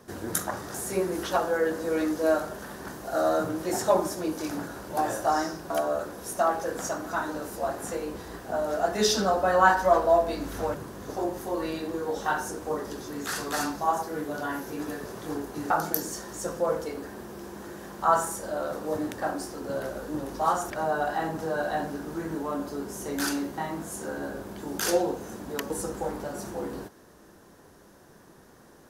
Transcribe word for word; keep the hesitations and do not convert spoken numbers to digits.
seen each other during the uh, this Homes meeting last yes. time. Uh, started some kind of, let's say, uh, additional bilateral lobbying for. Hopefully, we will have support at least for one plus or even I think that two countries supporting us uh, when it comes to the new class, uh, and uh, and really want to say many thanks uh, to all of you who support us for it.